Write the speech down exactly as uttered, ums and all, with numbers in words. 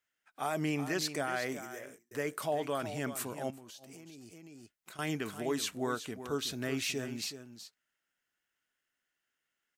I mean, this, I mean, guy, this guy, they called they on called him on for him almost any, any kind of kind voice of work, voice impersonations.